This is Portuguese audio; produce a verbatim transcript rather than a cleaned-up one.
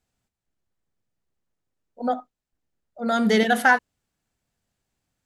O, no- o nome dele era Fábio.